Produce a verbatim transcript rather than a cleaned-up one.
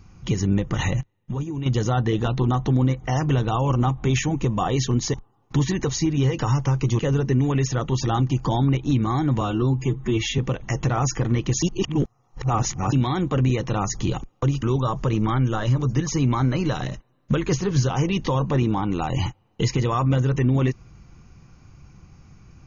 के जिम्मे पर है, वही उन्हें जजा देगा। तो ना तुम उन्हें ऐब लगाओ और ना पेशों के बाइस उनसे। दूसरी तफसीर यह कहा था कि जो हजरत नूह अलैहिस्सलाम की कौम ने ईमान वालों के पेशे पर एतराज करने के ईमान पर भी एतराज किया, और ये लोग आप पर ईमान लाए हैं वो दिल से ईमान नहीं लाए बल्कि सिर्फ जाहिरी तौर पर ईमान लाए हैं। इसके जवाब में हजरत नूह